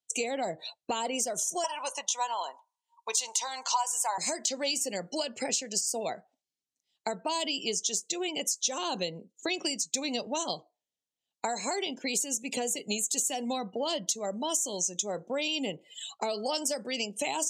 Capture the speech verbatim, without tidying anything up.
scared, our bodies are flooded with adrenaline, which in turn causes our heart to race and our blood pressure to soar. Our body is just doing its job, and frankly, it's doing it well. Our heart increases because it needs to send more blood to our muscles and to our brain, and our lungs are breathing faster